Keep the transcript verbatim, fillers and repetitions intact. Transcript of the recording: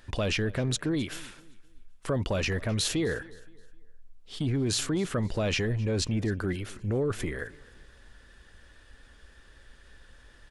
pleasure comes grief. From pleasure comes fear. He who is free from pleasure knows neither grief nor fear.